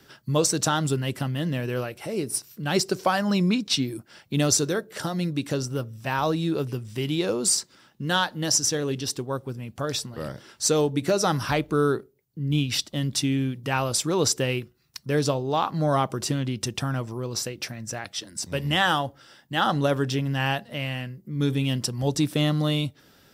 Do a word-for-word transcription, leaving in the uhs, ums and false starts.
most of the times when they come in there, they're like, hey, it's nice to finally meet you. You know, so they're coming because of the value of the videos, not necessarily just to work with me personally. Right. So because I'm hyper niched into Dallas real estate, there's a lot more opportunity to turn over real estate transactions. But mm. now, now I'm leveraging that and moving into multifamily,